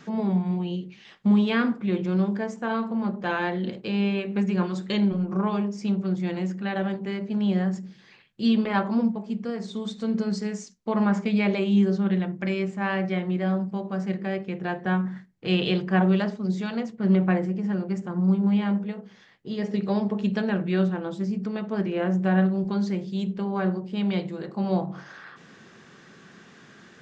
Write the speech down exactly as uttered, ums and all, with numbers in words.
como muy, muy amplio. Yo nunca he estado como tal, eh, pues digamos, en un rol sin funciones claramente definidas y me da como un poquito de susto. Entonces, por más que ya he leído sobre la empresa, ya he mirado un poco acerca de qué trata eh, el cargo y las funciones, pues me parece que es algo que está muy, muy amplio. Y estoy como un poquito nerviosa. No sé si tú me podrías dar algún consejito o algo que me ayude como